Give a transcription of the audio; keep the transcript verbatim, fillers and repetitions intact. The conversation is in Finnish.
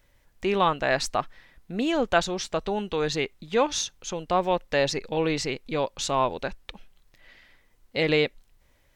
tilanteesta, miltä susta tuntuisi, jos sun tavoitteesi olisi jo saavutettu. Eli